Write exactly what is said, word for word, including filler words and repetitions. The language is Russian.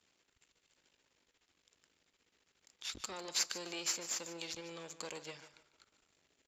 чкаловская лестница в нижнем новгороде